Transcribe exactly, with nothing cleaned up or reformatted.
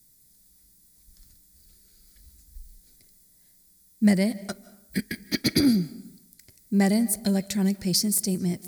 Medi- Medin's electronic patient statement